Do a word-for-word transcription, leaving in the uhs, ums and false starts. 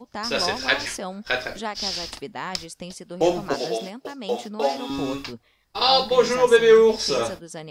voltar logo à ação, já que as atividades têm sido retomadas lentamente no aeroporto. Ah, bonjour bébé ours.